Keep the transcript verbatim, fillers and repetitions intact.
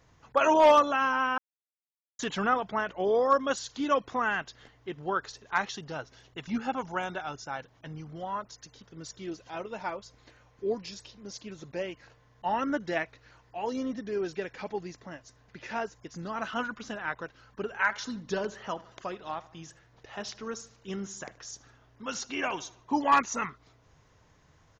But voila! Citronella plant or mosquito plant. It works. It actually does. If you have a veranda outside and you want to keep the mosquitoes out of the house or just keep mosquitoes at bay on the deck, all you need to do is get a couple of these plants, because it's not one hundred percent accurate, but it actually does help fight off these pesteris insects. Mosquitoes! Who wants them?